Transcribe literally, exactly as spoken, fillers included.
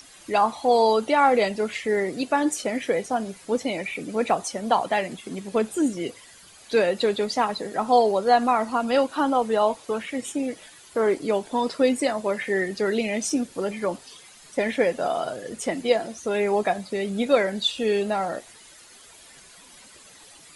然后第二点就是，一般潜水像你浮潜也是，你会找潜导带着你去，你不会自己，对，就就下去。然后我在马耳他没有看到比较合适性，就是有朋友推荐或者是就是令人信服的这种潜水的潜店，所以我感觉一个人去那儿